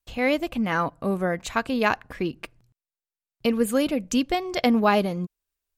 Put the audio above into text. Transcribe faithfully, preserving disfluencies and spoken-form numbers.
carry the canal over Chakayat Creek. It was later deepened and widened